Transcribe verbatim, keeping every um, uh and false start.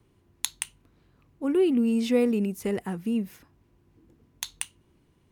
Olú ìlú Israel ni Tel Aviv.